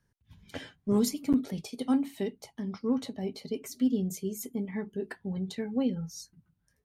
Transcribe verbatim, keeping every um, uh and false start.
Rosie completed on foot and wrote about her experiences in her book "Winter Wales".